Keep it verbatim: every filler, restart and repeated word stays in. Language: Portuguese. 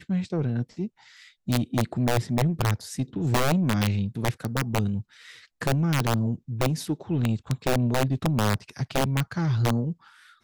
restaurante e, e comer esse mesmo prato. Se tu ver a imagem, tu vai ficar babando. Camarão bem suculento, com aquele molho de tomate, aquele macarrão